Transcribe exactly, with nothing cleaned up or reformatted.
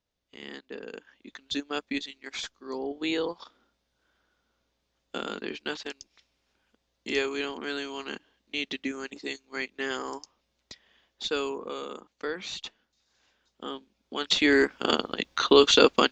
And uh, you can zoom up using your scroll wheel. Uh, there's nothing, yeah, we don't really want to need to do anything right now. So uh, first, um, once you're uh, like close up on